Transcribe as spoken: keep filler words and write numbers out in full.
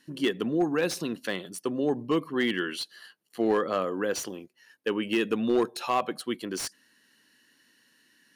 get, the more wrestling fans, the more book readers for uh, wrestling that we get, the more topics we can discuss.